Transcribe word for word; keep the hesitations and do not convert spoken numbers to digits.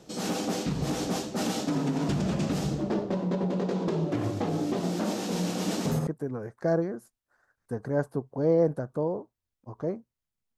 Que te lo descargues, te creas tu cuenta, todo, ¿ok?